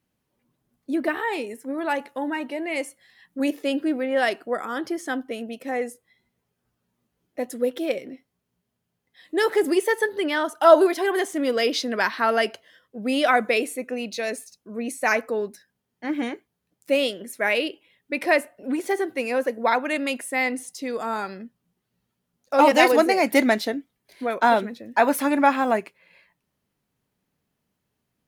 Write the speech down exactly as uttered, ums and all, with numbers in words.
You guys, we were like, oh my goodness, we think we really like we're onto something because that's wicked. No, because we said something else. Oh, we were talking about the simulation, about how like we are basically just recycled mm-hmm. things, right? Because we said something. It was like, why would it make sense to um Oh, oh yeah, there's one thing it. I did mention. What, what um, you mention? I was talking about how like